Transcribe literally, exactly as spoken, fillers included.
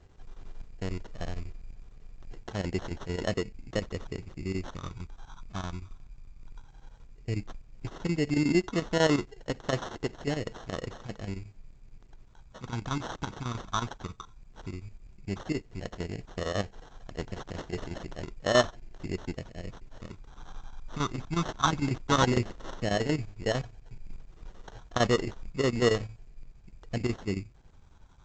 and um, kind of listen to other digestive views. Um, um, and ich finde, die Mythos wären etwas Spezielles, weil es hat ein, es hat ein ganz spezielles Ausdruck für Musik natürlich. Äh, das, das wissen Sie dann, äh, Sie wissen das alles. So, ich muss eigentlich gar nichts sagen, ja, aber ich würde ein bisschen